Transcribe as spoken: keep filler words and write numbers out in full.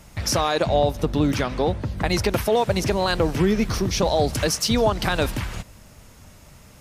Side of the blue jungle, and he's going to follow up and he's going to land a really crucial ult as T one kind of